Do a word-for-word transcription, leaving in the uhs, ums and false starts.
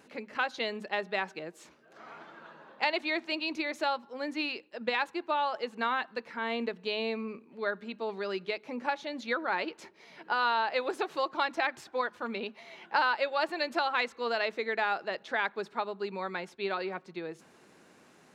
concussions as baskets. And if you're thinking to yourself, Lindsay, basketball is not the kind of game where people really get concussions, you're right. Uh, it was a full contact sport for me. Uh, it wasn't until high school that I figured out that track was probably more my speed. All you have to do is